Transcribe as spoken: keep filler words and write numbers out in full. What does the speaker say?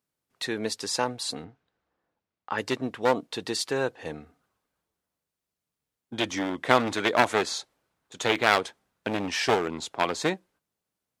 To Mister Sampson, I didn't want to disturb him. Did you come to the office to take out an insurance policy?